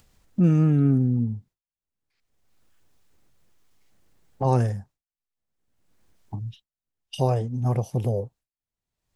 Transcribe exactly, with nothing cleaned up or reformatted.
うん。はい。はい。なるほど。